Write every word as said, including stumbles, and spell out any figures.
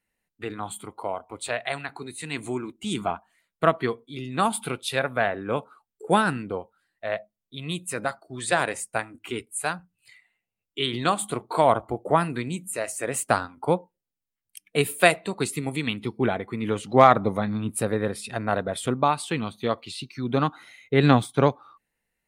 del nostro corpo, cioè è una condizione evolutiva. Proprio il nostro cervello, quando eh, inizia ad accusare stanchezza, e il nostro corpo, quando inizia a essere stanco, effettua questi movimenti oculari, quindi lo sguardo va, inizia a vedersi andare verso il basso, i nostri occhi si chiudono e il nostro